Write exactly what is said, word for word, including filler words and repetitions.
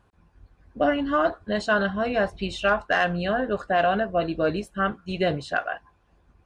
با این حال نشانه‌هایی از پیشرفت در میان دختران والیبالیست هم دیده می‌شود.